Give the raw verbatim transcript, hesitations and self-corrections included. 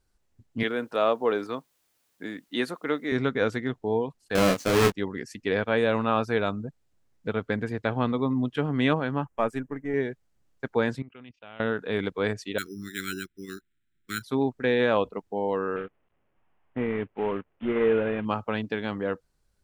ir de entrada por eso. Y y eso creo que es lo que hace que el juego sea, sea divertido, porque si quieres raidar una base grande, de repente si estás jugando con muchos amigos es más fácil porque se pueden sincronizar, eh, le puedes decir a uno que vaya por, por azufre, a otro por, eh, por piedra y demás para intercambiar